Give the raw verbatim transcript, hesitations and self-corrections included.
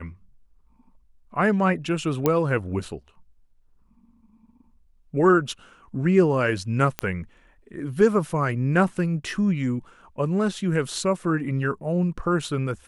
I might just as well have whistled. Words realize nothing, vivify nothing to you unless you have suffered in your own person the